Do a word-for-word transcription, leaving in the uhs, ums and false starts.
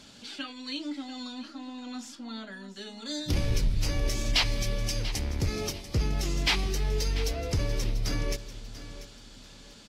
Something on a sweater, dude.